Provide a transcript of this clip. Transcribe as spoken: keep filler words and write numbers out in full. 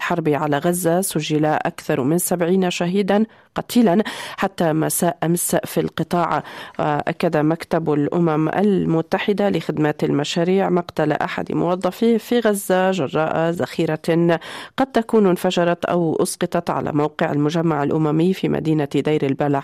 الحرب على غزة سجل أكثر من سبعين شهيدا قتيلا حتى مساء أمس في القطاع. أكد مكتب الأمم المتحدة لخدمة المشاريع مقتل أحد موظفيه في غزة جراء ذخيرة قد تكون انفجرت أو أسقطت على موقع المجمع الأممي في مدينة دير البلح